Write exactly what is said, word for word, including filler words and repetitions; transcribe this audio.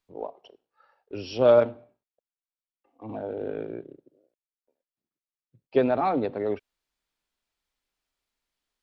wyłączył, że generalnie, tak jak już